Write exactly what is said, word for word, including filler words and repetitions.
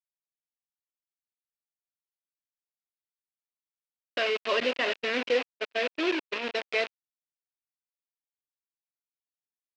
طيب هاقول لِك على كمان كده افتكرته، الفيلم ده بجد